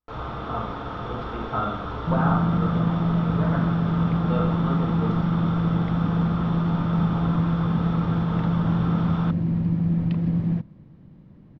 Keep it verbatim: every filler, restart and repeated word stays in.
um, it's become, wow, look at look, look at this.